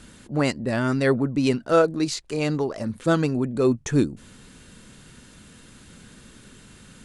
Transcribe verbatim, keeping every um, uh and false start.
went down, there would be an ugly scandal, and Thumbing would go too.